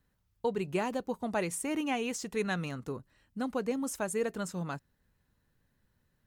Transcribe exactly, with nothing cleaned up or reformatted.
Obrigada por comparecerem a este treinamento. Não podemos fazer a transformação